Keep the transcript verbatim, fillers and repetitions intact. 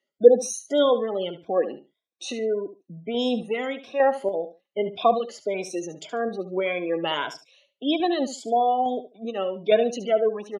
But it's still really important to be very careful in public spaces in terms of wearing your mask. Even in small, you know, getting together with your